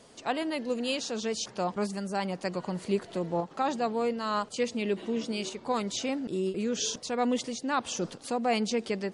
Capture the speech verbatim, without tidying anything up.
Ale najgłówniejsza rzecz to rozwiązanie tego konfliktu, bo każda wojna wcześniej lub później się kończy i już trzeba myśleć naprzód, co będzie, kiedy